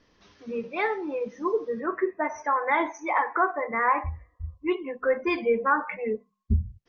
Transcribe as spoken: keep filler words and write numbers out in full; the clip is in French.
Les derniers jours de l'occupation nazie à Copenhague furent du côté des vaincus.